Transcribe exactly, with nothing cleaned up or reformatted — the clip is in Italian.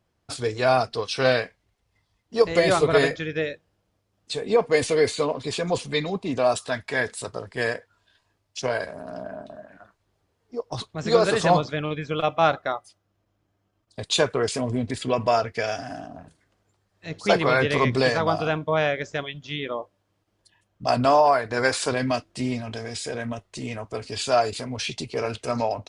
svegliato, cioè io E io penso ancora peggio che, di te. cioè, io penso che, sono- che siamo svenuti dalla stanchezza perché, cioè, eh, io, Ma io secondo adesso te siamo sono, svenuti sulla barca? è certo che siamo venuti sulla barca, eh. E Sai quindi qual vuol è il dire che chissà quanto problema? tempo è che stiamo in giro. Ma no, e deve essere mattino, deve essere mattino, perché sai, siamo usciti che era il tramonto.